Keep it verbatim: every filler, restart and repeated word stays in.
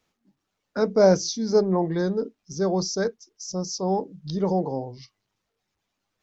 Impasse Suzanne Lenglen, zéro sept, cinq cents Guilherand-Granges